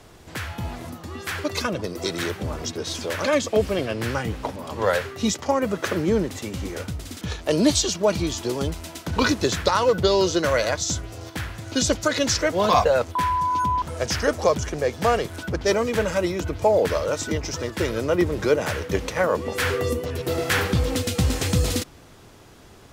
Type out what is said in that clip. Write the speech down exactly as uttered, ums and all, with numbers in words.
What kind of an idiot runs this, Phil? The guy's opening a nightclub. Right. He's part of a community here. And this is what he's doing. Look at this, dollar bills in her ass. This is a freaking strip what club. What the f? And strip clubs can make money, but they don't even know how to use the pole, though. That's the interesting thing. They're not even good at it. They're terrible.